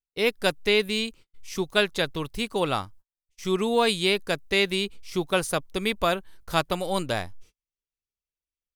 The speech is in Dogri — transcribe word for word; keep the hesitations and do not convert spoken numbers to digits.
एह् कत्ते दी शुक्ल चतुर्थी कोला शुरू होइयै कत्ते दी शुक्ल सप्तमी पर खत्म होंदा ऐ।